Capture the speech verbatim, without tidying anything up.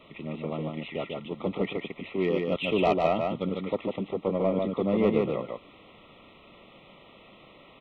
finansowanie świata, bo kontrakt się podpisuje na trzy lata, natomiast kwoty są proponowane tylko na jeden rok.